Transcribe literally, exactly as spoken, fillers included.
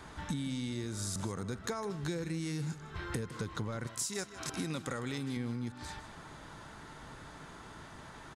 из города Калгари. Это квартет, и направление у них